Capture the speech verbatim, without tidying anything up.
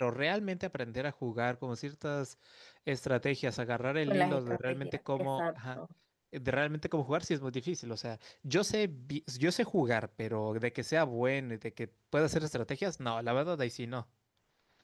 pero realmente aprender a jugar con ciertas estrategias, agarrar el Con las hilo de realmente estrategias, cómo, ajá, exacto. de realmente cómo jugar, sí es muy difícil. O sea, yo sé, vi- yo sé jugar, pero de que sea bueno y de que pueda hacer estrategias, no, la verdad ahí sí no.